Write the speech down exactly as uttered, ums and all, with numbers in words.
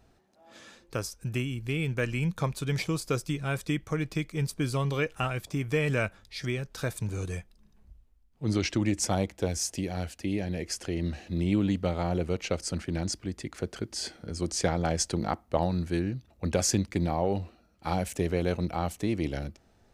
Das D I W in Berlin kommt zu dem Schluss, dass die AfD-Politik insbesondere AfD-Wähler schwer treffen würde. Unsere Studie zeigt, dass die AfD eine extrem neoliberale Wirtschafts- und Finanzpolitik vertritt, Sozialleistungen abbauen will. Und das sind genau AfD-Wählerinnen und AfD-Wähler.